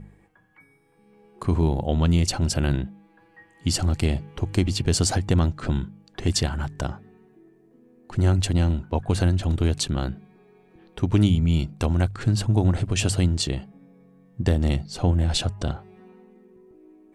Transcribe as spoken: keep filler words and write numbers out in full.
그 후 어머니의 장사는 이상하게 도깨비집에서 살 때만큼 되지 않았다. 그냥저냥 먹고 사는 정도였지만 두 분이 이미 너무나 큰 성공을 해보셔서인지 내내 서운해하셨다.